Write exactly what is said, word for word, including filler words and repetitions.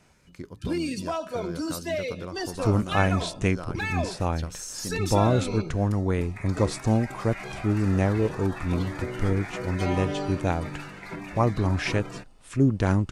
Please welcome to the stage, Mister To an iron staple inside. The bars were torn away, and Gaston crept through a narrow opening to perch on the ledge without, while Blanchette flew down